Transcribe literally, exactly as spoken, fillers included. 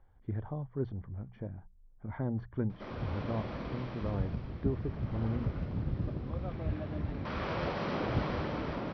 She had half risen from her chair, her hands clenched and her dark, sensitive eyes still fixed upon the window.